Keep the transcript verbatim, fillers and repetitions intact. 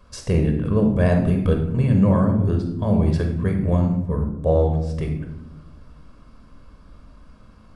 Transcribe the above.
stated a little badly, but Leonora was always a great one for a bald statement.